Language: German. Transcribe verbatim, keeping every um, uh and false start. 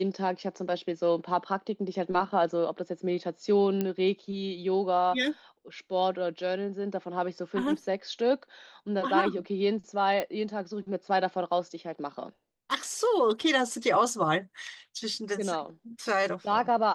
im Tag. Ich habe zum Beispiel so ein paar Praktiken, die ich halt mache, also ob das jetzt Meditation, Reiki, Yoga, Ja. Sport oder Journal sind, davon habe ich so fünf, Aha. sechs Stück. Und dann sage Aha. ich, okay, jeden, zwei, jeden Tag suche ich mir zwei davon raus, die ich halt mache. Ach so, okay, da hast du die Auswahl zwischen den Genau. zwei davon. Sage aber